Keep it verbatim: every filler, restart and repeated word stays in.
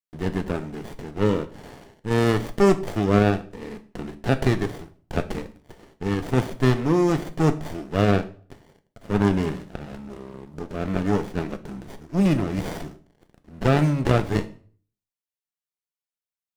出てたんですけど、えー、一つは、えー、っとね、竹です、竹。えー、そしてもう一つは、これね、あの、僕あんまりよく知らなかったんですけど、ウニの一種、ガンガゼ。